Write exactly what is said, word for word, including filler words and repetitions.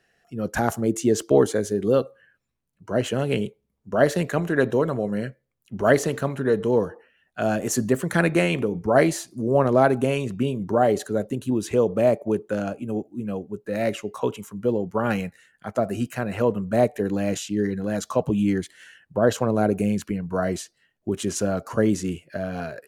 you know, Ty from A T S Sports, I said, look, Bryce Young ain't, Bryce ain't coming through that door no more, man. Bryce ain't coming through that door. Uh, it's a different kind of game, though. Bryce won a lot of games being Bryce because I think he was held back with, uh, you know, you know, with the actual coaching from Bill O'Brien. I thought that he kind of held him back there last year. In the last couple years, Bryce won a lot of games being Bryce, which is uh, crazy. Uh,